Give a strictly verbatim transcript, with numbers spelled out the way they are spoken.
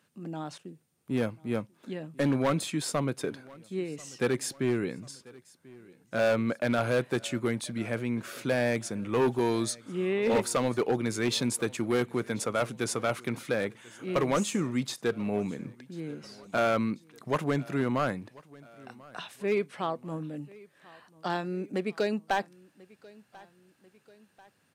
Manaslu. Yeah, yeah, yeah. And once you summited, yes, that experience, um, and I heard that you're going to be having flags and logos yes. of some of the organizations that you work with in South Africa, the South African flag. Yes. But once you reached that moment, yes, um, what went through your mind? A, a very proud moment. Um, maybe going back. Maybe going back. Maybe going back.